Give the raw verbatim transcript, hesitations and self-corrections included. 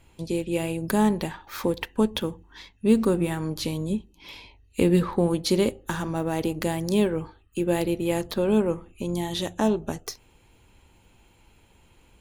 eibendera rya Uganda, Fort Portal, Bigo bya Mugyenyi ebihuugire aha mabaare ga Nyero, ibaare rya Tororo, enyanja Albert